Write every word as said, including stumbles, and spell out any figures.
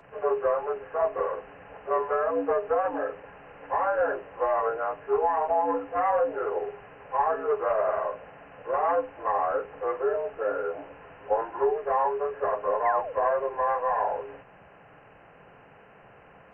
The German Shepherd. The men, the German. I ain't swearing at you, I'm only telling you. Are you there? Last night, the wind came and blew down the shutter outside of my house.